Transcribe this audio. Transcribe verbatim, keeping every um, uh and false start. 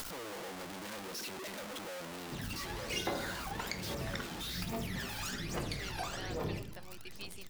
o bolivianos que te capturan y se van maquinarios. Es una pregunta muy difícil.